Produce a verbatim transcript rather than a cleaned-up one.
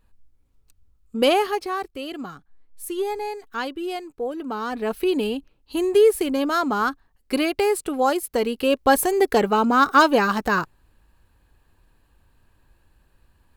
બે હજાર તેરમાં, સીએનએન આઈબીએન પોલમાં રફીને હિન્દી સિનેમામાં ગ્રેટેસ્ટ વોઈસ તરીકે પસંદ કરવામાં આવ્યા હતા.